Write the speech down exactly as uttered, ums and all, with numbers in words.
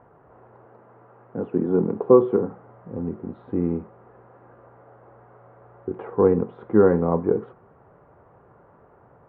as we zoom in closer, and you can see the terrain obscuring objects.